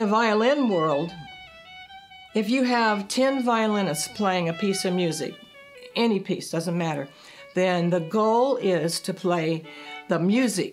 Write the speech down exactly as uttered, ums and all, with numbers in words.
the violin world, if you have ten violinists playing a piece of music, any piece, doesn't matter, then the goal is to play the music